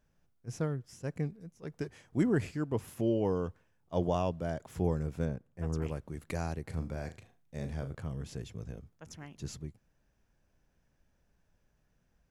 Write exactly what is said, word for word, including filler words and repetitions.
It's our second. It's like the we were here before a while back for an event, and That's we were right. like, we've got to come back and have a conversation with him. That's right. Just we.